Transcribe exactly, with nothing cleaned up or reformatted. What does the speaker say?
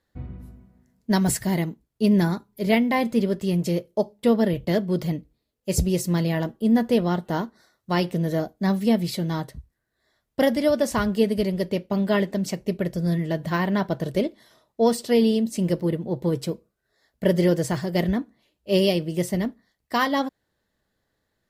നമസ്കാരം. ഇന്ന് രണ്ടായിരത്തി ഇരുപത്തിയഞ്ച് ഒക്ടോബർ എട്ട് ബുധൻ. എസ് ബി എസ് മലയാളം ഇന്നത്തെ വാർത്ത വായിക്കുന്നത് നവ്യ വിശ്വനാഥ്. പ്രതിരോധ സാങ്കേതിക രംഗത്തെ പങ്കാളിത്തം ശക്തിപ്പെടുത്തുന്നതിനുള്ള ധാരണാപത്രത്തിൽ ഓസ്ട്രേലിയയും സിംഗപ്പൂരും ഒപ്പുവച്ചു. പ്രതിരോധ സഹകരണം, എ ഐ വികസനം, കാലാവസ്ഥ